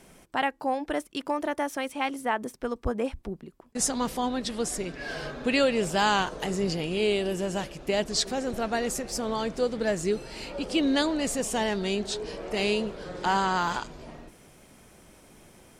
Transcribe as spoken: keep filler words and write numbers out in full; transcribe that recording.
para compras e contratações realizadas pelo poder público. Isso é uma forma de você priorizar as engenheiras, as arquitetas que fazem um trabalho excepcional em todo o Brasil e que não necessariamente têm a